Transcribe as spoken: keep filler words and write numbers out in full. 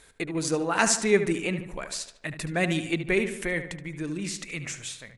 It was the last day of the inquest, and to many it bade fair to be the least interesting.